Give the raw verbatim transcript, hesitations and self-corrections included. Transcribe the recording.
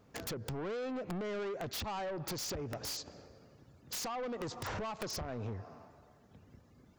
to bring Mary a child to save us. Solomon is prophesying here.